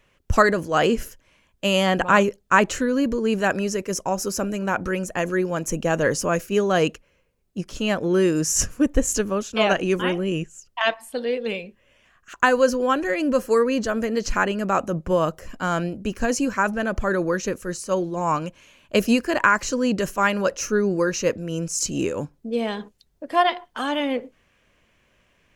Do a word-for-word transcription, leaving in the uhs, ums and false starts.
part of life. And wow. I, I truly believe that music is also something that brings everyone together. So I feel like you can't lose with this devotional yeah, that you've released. I, absolutely. I was wondering, before we jump into chatting about the book, um, because you have been a part of worship for so long, if you could actually define what true worship means to you. Yeah. Look, I don't, I don't,